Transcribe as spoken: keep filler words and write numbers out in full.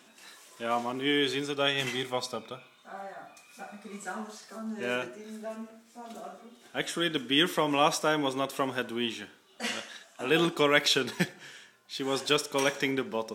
Ja, maar nu zien ze dat je geen bier vast hebt, hè. Ah ja, dat ik iets anders kan uh, yeah. bedienen dan van de auto. Actually, the beer from last time was not from Hedwige. Uh, a little correction. She was just collecting the bottle.